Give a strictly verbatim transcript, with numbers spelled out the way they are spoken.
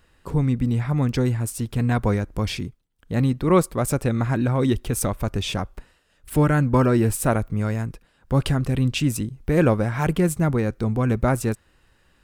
کو میبینی همان جایی هستی که نباید باشی، یعنی درست وسط محله های کثافت شب. فوراً بالای سرت میآیند با کمترین چیزی. به علاوه هرگز نباید دنبال بعضی از